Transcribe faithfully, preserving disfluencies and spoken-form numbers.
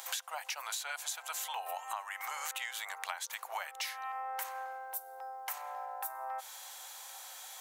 Scratch on the surface of the floor are removed using a plastic wedge.